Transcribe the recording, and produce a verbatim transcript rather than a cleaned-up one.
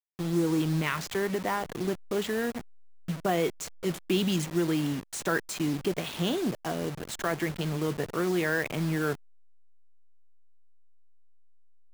really mastered that lip closure. But if babies really start to get the hang of straw drinking a little bit earlier, and you're